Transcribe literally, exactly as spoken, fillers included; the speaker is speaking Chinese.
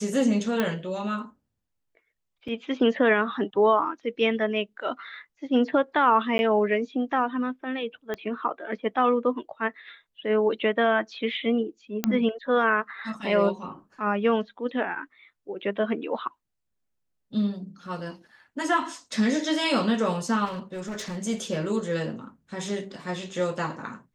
骑自行车的人多吗？骑自行车人很多啊，这边的那个自行车道还有人行道，他们分类做的挺好的，而且道路都很宽，所以我觉得其实你骑自行车啊，那很友还有好。啊、用 scooter 啊，我觉得很友好。嗯，好的。那像城市之间有那种像比如说城际铁路之类的吗？还是还是只有大巴？